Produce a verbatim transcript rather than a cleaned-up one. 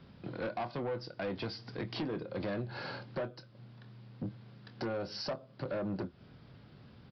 uh, afterwards I just uh, kill it again. But the sub um, the